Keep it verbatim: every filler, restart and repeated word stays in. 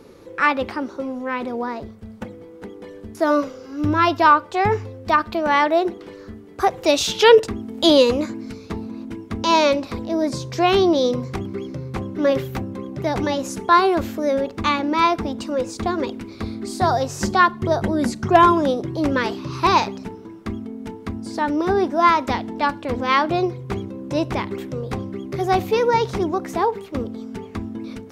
I had to come home right away. So my doctor, Doctor Loudon, put this shunt in, and it was draining my, the, my spinal fluid automatically to my stomach. So it stopped what was growing in my head. So I'm really glad that Doctor Loudon did that for me, because I feel like he looks out for me.